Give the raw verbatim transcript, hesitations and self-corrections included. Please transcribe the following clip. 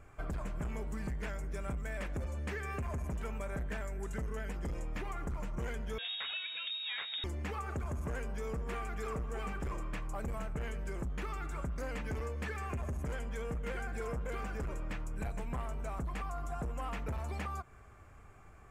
Nama guy gang jana major. Damara gang with the ranger. Ranger. Ranger, ranger, ranger. I know a danger. Danger. Danger, danger, danger. Like a commander. Commander.